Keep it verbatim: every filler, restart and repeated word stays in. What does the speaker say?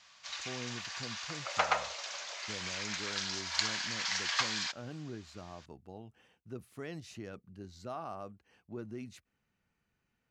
toying with the temptation. When anger and resentment became unresolvable, the friendship dissolved with each